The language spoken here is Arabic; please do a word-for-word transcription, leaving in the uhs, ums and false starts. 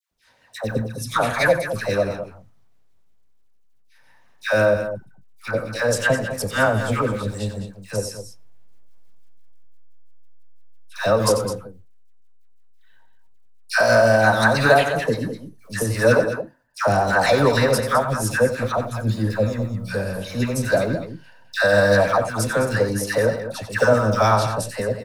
فأنتِ بتسمعي حاجة بتتخيليها. ف فده اسمها اسمها visual imagination yes. خيال بصري. آآ عندي بقى الحتّة دي بزيادة، فأنا أي أغنية باسمعها بالذات لو حد مش بيغني بfeelings أوي، آآ حد مثلًا زي سهيلة، عشان كده أنا باعشق سهيلة.